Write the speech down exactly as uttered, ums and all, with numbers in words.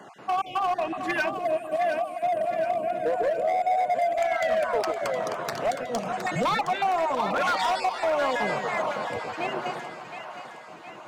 Bravo! Bravo!